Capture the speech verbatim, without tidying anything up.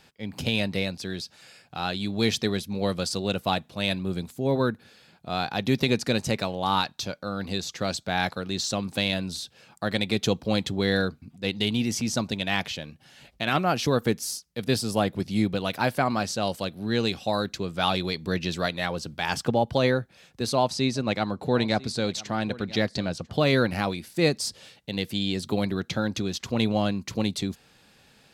and canned answers. Uh, you wish there was more of a solidified plan moving forward. Uh, I do think it's going to take a lot to earn his trust back, or at least some fans are going to get to a point to where they, they need to see something in action. And I'm not sure if it's if this is like with you, but like I found myself like really hard to evaluate Bridges right now as a basketball player this offseason. Like I'm recording episodes like I'm trying recording to project him as a player and how he fits and if he is going to return to his twenty-one, twenty-two